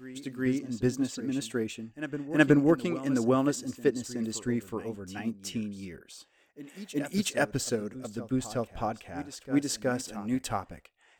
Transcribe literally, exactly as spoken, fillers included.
degree in business administration, and I've been working, and I've been working in the wellness and fitness industry for over nineteen years. In each, in each episode of the Boost Health podcast, we discuss a new topic